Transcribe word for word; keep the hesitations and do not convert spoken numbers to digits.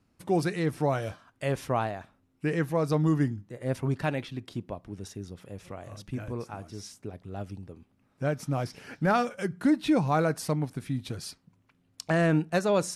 Of course, the air fryer. Air fryer. The air fryers are moving. The air fryer, we can't actually keep up with the sales of air fryers. Oh, People are nice. just like loving them. That's nice. Now, uh, could you highlight some of the features? Um, as I was